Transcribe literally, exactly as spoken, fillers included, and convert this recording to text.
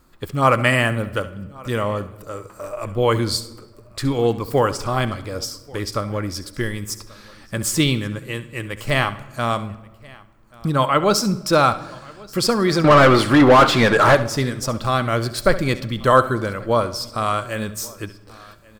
if not a man, a, you know, a, a boy who's too old before his time, I guess, based on what he's experienced and seen in the, in, in the camp. Um, you know, I wasn't, uh, for some reason when I was rewatching it, I hadn't seen it in some time. I was expecting it to be darker than it was, uh, and it's it